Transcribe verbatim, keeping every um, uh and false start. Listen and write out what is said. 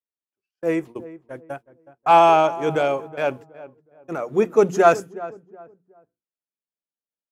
save Lupita. Uh, you know, and, you know, we could just